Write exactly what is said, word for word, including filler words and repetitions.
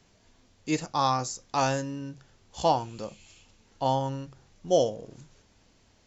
It has an hound on move.